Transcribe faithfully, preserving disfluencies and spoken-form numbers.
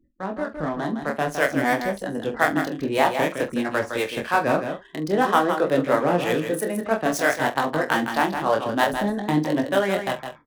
Robert Perlman, Professor Emeritus in the Department of Pediatrics at the University of Chicago, and Didahali Govindra Raju, visiting professor at Albert Einstein College of Medicine and an affiliate at